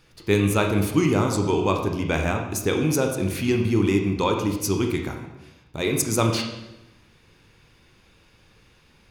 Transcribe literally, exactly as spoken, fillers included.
Denn seit dem Frühjahr, so beobachtet lieber Herr, ist der Umsatz in vielen Bioläden deutlich zurückgegangen. Bei insgesamt